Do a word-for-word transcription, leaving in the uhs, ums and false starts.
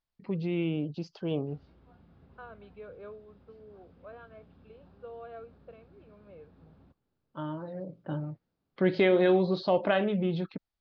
tipo de, de streaming? Ah, amiga, eu, eu uso ou é a Netflix ou é o Streaminho mesmo. Ah, é, tá. Porque eu, eu uso só o Prime Video,